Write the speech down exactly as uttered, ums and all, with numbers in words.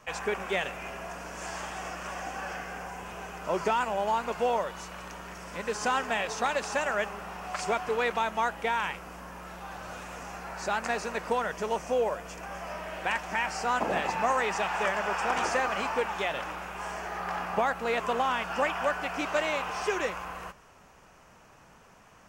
Couldn't get it. O'Donnell along the boards. Into Sonmez, trying to center it. Swept away by Mark Guy. Sonmez in the corner to LaForge. Back past Sonmez. Murray is up there, number twenty-seven. He couldn't get it. Barkley at the line. Great work to keep it in. Shooting.